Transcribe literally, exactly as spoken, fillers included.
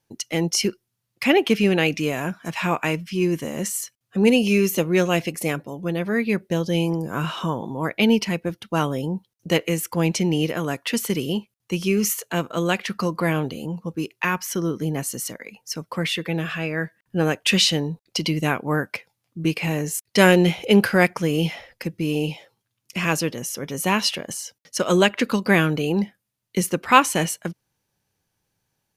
And to kind of give you an idea of how I view this, I'm going to use a real life example. Whenever you're building a home or any type of dwelling that is going to need electricity, the use of electrical grounding will be absolutely necessary. So of course, you're going to hire an electrician to do that work, because done incorrectly could be hazardous or disastrous. So electrical grounding is the process of